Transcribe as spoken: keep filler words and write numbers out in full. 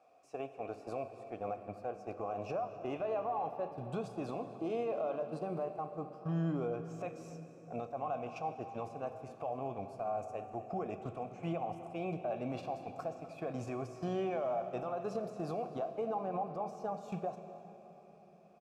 séries qui ont deux saisons, puisqu'il n'y en a qu'une seule, c'est Go Ranger. Et il va y avoir en fait deux saisons, et euh, la deuxième va être un peu plus euh, sexe. Notamment la méchante est une ancienne actrice porno, donc ça, ça aide beaucoup. Elle est toute en cuir, en string. Euh, les méchants sont très sexualisés aussi. Euh, et dans la deuxième saison, il y a énormément d'anciens super